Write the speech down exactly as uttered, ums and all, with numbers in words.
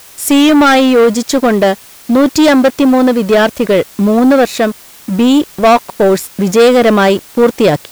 സിയുമായി യോജിച്ചുകൊണ്ട് നൂറ്റി അമ്പത്തിമൂന്ന് വിദ്യാർത്ഥികൾ മൂന്ന് വർഷം ബി വോക്ക് കോഴ്സ് വിജയകരമായി പൂർത്തിയാക്കി.